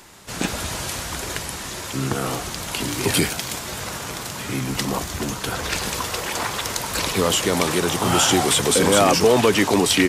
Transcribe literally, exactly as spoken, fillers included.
Não, que merda. O quê? Filho de uma puta. Eu acho que é a mangueira de combustível, se você não se a bomba de combustível.